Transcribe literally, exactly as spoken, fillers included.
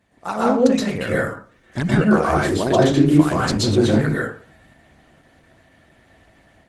I will take care, and her eyes wisely defines his anger.